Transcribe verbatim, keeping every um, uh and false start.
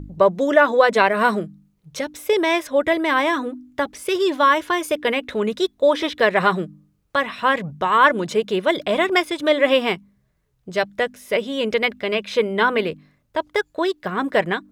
बबूला हुआ जा रहा हूँ। जब से मैं इस होटल में आया हूँ तब से ही वाई फाई से कनेक्ट होने की कोशिश कर रहा हूँ, पर हर बार मुझे केवल एरर मैसेज मिल रहे हैं। जब तक सही इंटरनेट कनेक्शन न मिले तब तक कोई काम करना